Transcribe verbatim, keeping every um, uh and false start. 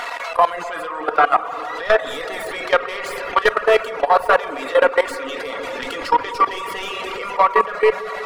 Comments में जरूर बताना। तो यार ये थे इस वीक के अपडेट्स। मुझे पता है कि बहुत सारे मेजर अपडेट्स नहीं थे, लेकिन छोटे छोटे ही सही इंपॉर्टेंट अपडेट